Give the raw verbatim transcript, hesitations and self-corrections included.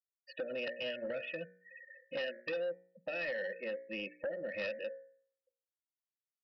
Estonia and Russia. And Bill Thayer is the former head of